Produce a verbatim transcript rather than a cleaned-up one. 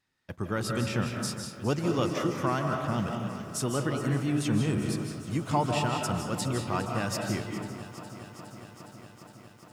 At Progressive Insurance, whether you love true crime or comedy, celebrity interviews or news, you call the shots on what's in your podcast queue.